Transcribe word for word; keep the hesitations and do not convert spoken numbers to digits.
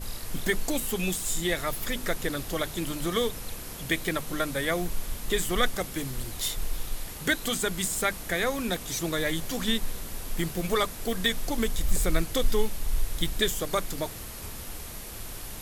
bekoso musiera Afrika kenantola kinzonzolo bekena kulanda yau kezola kapeminji beto zabisaka yau na kizunga ya Ituri pimpumbula kode kome kitisa na ntoto kiteswa batu